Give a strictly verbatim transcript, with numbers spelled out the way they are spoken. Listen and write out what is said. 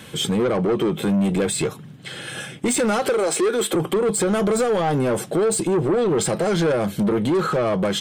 Точнее, работают не для всех. И сенаторы расследуют структуру ценообразования в Колс и Woolworths, а также других больших